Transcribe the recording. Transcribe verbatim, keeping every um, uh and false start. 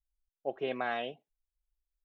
โอเคไหม